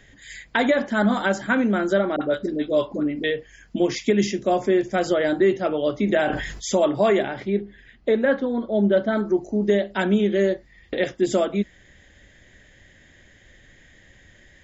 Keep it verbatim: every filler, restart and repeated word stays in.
اگر تنها از همین منظرم البته نگاه کنیم به مشکل شکاف فزاینده طبقاتی در سالهای اخیر، علت اون عمدتاً رکود عمیق اقتصادی